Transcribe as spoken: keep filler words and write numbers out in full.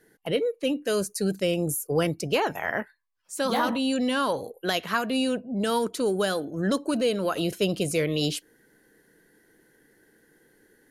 I didn't think those two things went together. So yeah. How do you know? Like, how do you know to, well, look within what you think is your niche?